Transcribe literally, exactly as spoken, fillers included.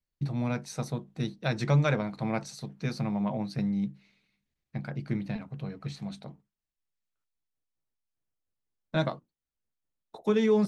友達誘って、あ、時間があればなんか友達誘って、そのまま温泉になんか行くみたいなことをよくしてました。なんか、ここで言う温